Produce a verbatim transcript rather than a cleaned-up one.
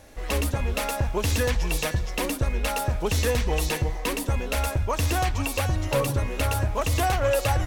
Ó ṣe jù bàdí, ó ṣe gbọ̀ngbọ̀ngbọ̀, ó ṣe jù bàdí, ó ṣe rè bàdí.